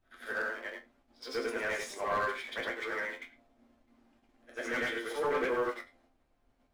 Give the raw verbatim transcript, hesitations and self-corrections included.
It's just a nice, large temperature range. And actually, before they were